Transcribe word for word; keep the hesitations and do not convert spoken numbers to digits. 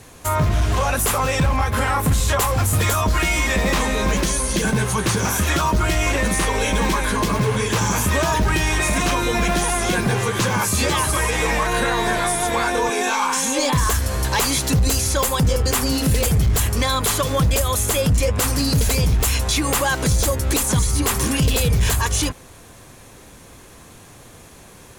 But it's solid on my ground for sure. I'm still breathing. I never die. Still breathing. I'm solid on my ground. I know they lie. Still breathing. Still on me. I never die. Still solid on my ground. That's why I know they lie. Yeah. I used to be someone that believed in. Now I'm someone they all say they believe in. Kill rappers, choke beats. I'm still breathing. I trip.